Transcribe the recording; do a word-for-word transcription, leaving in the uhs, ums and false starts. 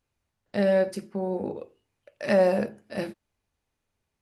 Uh, tipo, uh,